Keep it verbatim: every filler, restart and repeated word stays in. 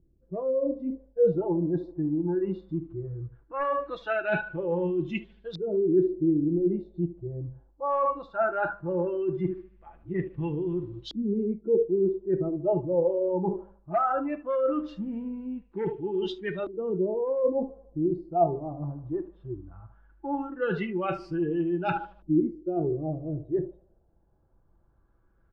Chodzi żołnierz z tym liścikiem, po koszarach chodzi, żołnierz z tym liścikiem, po koszarach chodzi. Panie poruczniku, puśćcie pan do domu, panie poruczniku, puśćcie pan do domu. Pisała dziewczyna, urodziła syna, pisała dziewczyna.